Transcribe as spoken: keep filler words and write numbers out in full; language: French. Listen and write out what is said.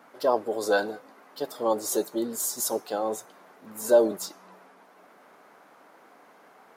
Karbourzane, quatre-vingt-dix-sept mille six cent quinze Dzaoudzi